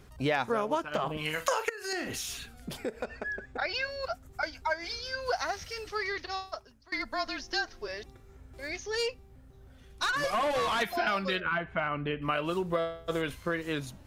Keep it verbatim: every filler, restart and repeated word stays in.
Yeah. Bro, what the fuck is this? Are you are you, are you asking for your for your brother's death wish? Seriously? I oh, I found it. I found it. My little brother is pretty is